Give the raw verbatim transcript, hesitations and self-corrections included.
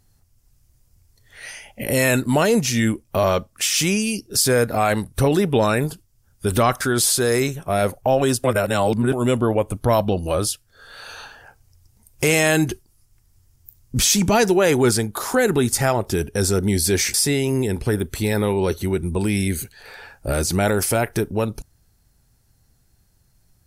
And mind you, uh, she said, I'm totally blind. The doctors say I've always blind out. Now, I didn't remember what the problem was. And she, by the way, was incredibly talented as a musician, sing and play the piano like you wouldn't believe. Uh, as a matter of fact, at one point,